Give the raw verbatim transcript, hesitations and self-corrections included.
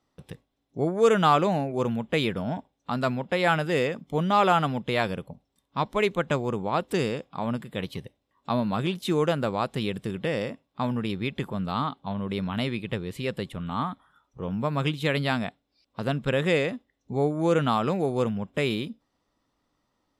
ஒவ்வொரு நாளும் ஒரு முட்டையிடும். அந்த முட்டையானது பொன்னாலான முட்டையாக இருக்கும். அப்படிப்பட்ட ஒரு வாத்து அவனுக்கு கிடைச்சிது. அவன் மகிழ்ச்சியோடு அந்த வாத்தை எடுத்துக்கிட்டு அவனுடைய வீட்டுக்கு வந்தான். அவனுடைய மனைவி கிட்ட விஷயத்தை சொன்னான். ரொம்ப மகிழ்ச்சி அடைஞ்சாங்க. அதன் பிறகு ஒவ்வொரு நாளும் ஒவ்வொரு முட்டை